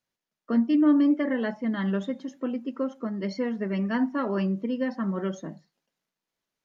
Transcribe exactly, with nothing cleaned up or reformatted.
Continuamente relacionan los hechos políticos con deseos de venganza o intrigas amorosas.